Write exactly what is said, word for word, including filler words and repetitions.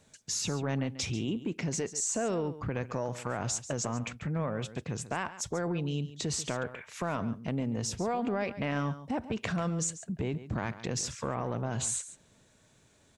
serenity, because it's so critical for us as entrepreneurs, because that's where we need to start from. And in this world right now, that becomes a big practice for all of us.